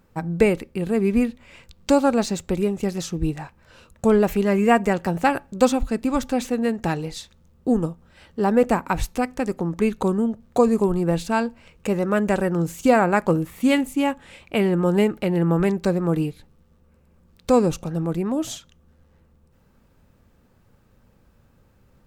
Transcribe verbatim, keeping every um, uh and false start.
ver y revivir todas las experiencias de su vida, con la finalidad de alcanzar dos objetivos trascendentales. uno. La meta abstracta de cumplir con un código universal que demanda renunciar a la conciencia en el, mon- en el momento de morir. Todos cuando morimos